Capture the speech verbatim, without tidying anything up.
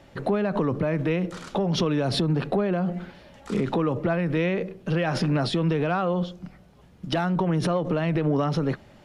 Escuelas con los planes de consolidación de escuelas, eh, con los planes de reasignación de grados. Ya han comenzado planes de mudanza de escuelas.